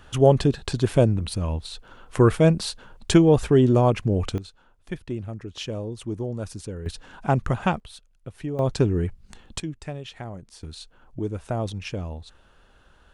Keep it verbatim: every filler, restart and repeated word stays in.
wanted to defend themselves. For offence, two or three large mortars, fifteen hundred shells with all necessaries, and perhaps a few artillery, two ten-inch howitzers with a thousand shells.